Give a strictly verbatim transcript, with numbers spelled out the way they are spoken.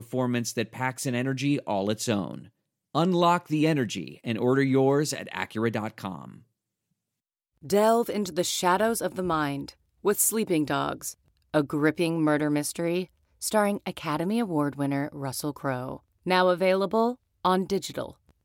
performance that packs an energy all its own. Unlock the energy and order yours at Acura dot com. Delve into the shadows of the mind with Sleeping Dogs, a gripping murder mystery starring Academy Award winner Russell Crowe. Now available on digital.